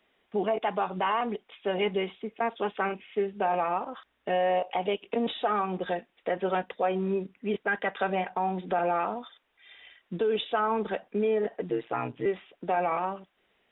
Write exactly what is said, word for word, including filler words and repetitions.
pour être abordable, qui serait de six cent soixante-six dollars euh, avec une chambre, c'est-à-dire un trois virgule cinq, huit cent quatre-vingt-onze dollars. Deux chambres, mille deux cent dix dollars.